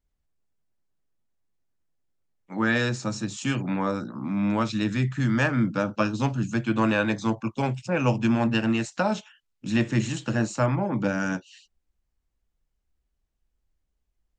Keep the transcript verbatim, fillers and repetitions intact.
Ouais, ça c'est sûr. Moi, moi, je l'ai vécu même. Ben, par exemple, je vais te donner un exemple concret. Lors de mon dernier stage, je l'ai fait juste récemment. Ben,